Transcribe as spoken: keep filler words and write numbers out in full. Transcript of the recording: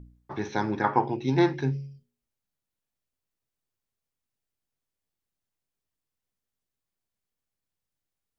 Apre s-a mutat pe continent?